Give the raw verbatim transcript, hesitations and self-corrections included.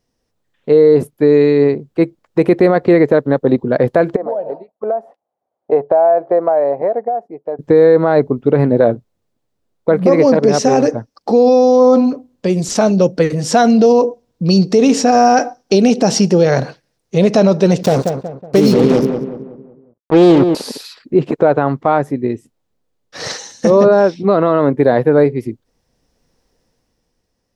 Este, ¿qué- ¿de qué tema quiere que sea la primera película? Está el tema de Bueno, películas, está el tema de jergas y está el tema de cultura general. ¿Cuál quiere que vamos a sea la primera empezar pregunta? con pensando, pensando. Me interesa, en esta sí te voy a ganar. En esta no tenés chance. Dime, Película. dime. Uy, es que todas tan fáciles. Todas, no, no, no, mentira, esta está difícil.